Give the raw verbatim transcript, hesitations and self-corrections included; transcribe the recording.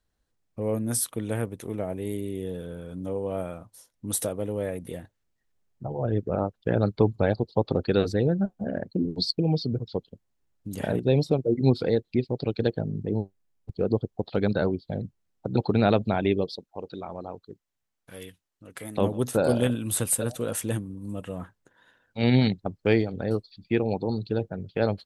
هو الناس كلها بتقول عليه آه، ان هو مستقبله واعد يعني. هو هيبقى فعلا توب، هياخد فترة كده زي ما كل بص كل مصر بياخد فترة. دي يعني حقيقة. زي مثلا بيومي فؤاد جه فترة كده، كان بيومي فؤاد واخد فترة جامدة قوي، فاهم؟ لحد ما كلنا قلبنا عليه بقى بسبب الحوارات اللي عملها وكده. ايوه، كان طب موجود في كل المسلسلات والافلام مرة واحدة. امم حرفيا ايوه، في في رمضان كده كان فعلا